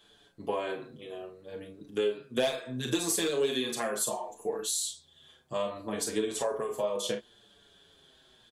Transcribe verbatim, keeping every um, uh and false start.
But, you know, I mean, the that it doesn't stay that way the entire song, of course. Um, like I said, get a guitar profile check.